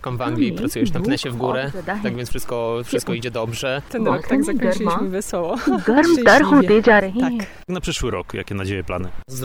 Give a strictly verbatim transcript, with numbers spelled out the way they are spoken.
W Anglii pracujesz na pnę się w górę, tak więc wszystko, wszystko idzie dobrze. Ten rok tak zakończyliśmy wesoło. Tak. Na przyszły rok, jakie nadzieje, plany?